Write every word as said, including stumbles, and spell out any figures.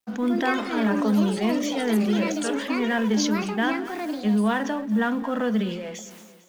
apuntan a la connivencia del director general de Seguridad, Eduardo Blanco Rodríguez.